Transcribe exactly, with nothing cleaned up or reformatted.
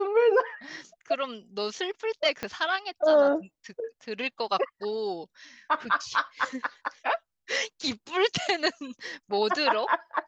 눈물 나. 그럼 너 슬플 때 그 사랑했잖아 어. 드, 드, 들을 것 같고 그 기, 기쁠 때는 뭐 들어?